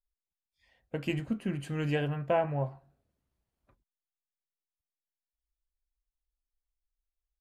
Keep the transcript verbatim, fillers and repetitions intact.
Ok, du coup, tu, tu me le dirais même pas à moi.